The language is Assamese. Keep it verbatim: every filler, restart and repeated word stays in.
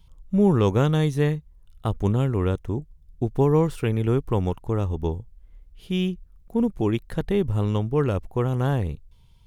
মোৰ লগা নাই যে আপোনাৰ ল'ৰাটোক ওপৰৰ শ্ৰেণীলৈ প্ৰম'ট কৰা হ'ব। সি কোনো পৰীক্ষাতেই ভাল নম্বৰ লাভ কৰা নাই।